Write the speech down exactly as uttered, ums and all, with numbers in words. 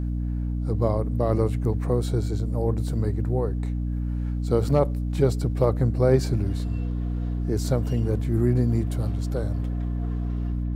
about biological processes in order to make it work. So it's not just a plug-and-play solution. It's something that you really need to understand.